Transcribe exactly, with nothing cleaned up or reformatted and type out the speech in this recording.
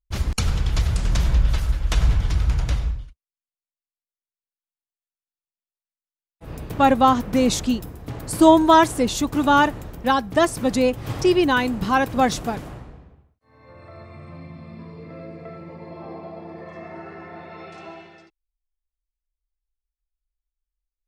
परवाह देश की, सोमवार से शुक्रवार रात दस बजे टीवी नाइन भारतवर्ष पर।